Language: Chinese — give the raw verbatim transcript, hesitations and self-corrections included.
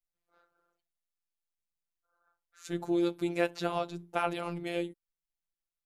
水库的不应该浇，就大量里面。